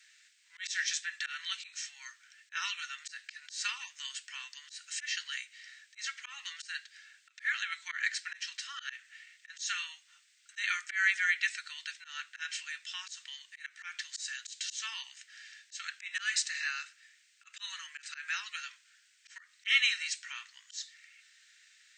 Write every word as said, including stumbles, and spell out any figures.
Research has been done looking for algorithms that can solve those problems efficiently. These are problems that apparently require exponential time, and so they are very, very difficult, if not absolutely impossible, in a practical sense to solve. So it'd be nice to have a polynomial time algorithm for any of these problems.